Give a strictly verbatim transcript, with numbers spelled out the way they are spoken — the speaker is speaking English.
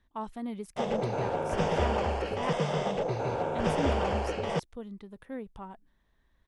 Often it is cut into bits, and sometimes it is put into the curry pot.